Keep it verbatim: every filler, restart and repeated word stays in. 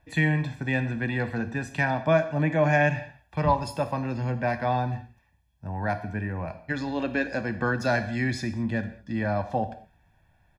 Stay tuned for the end of the video for the discount, but let me go ahead, put all this stuff under the hood back on, and then we'll wrap the video up. Here's a little bit of a bird's eye view so you can get the uh, full